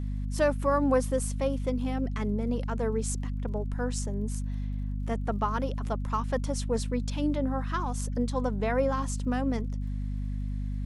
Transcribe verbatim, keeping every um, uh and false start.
So firm was this faith in him and many other respectable persons that the body of the prophetess was retained in her house until the very last moment.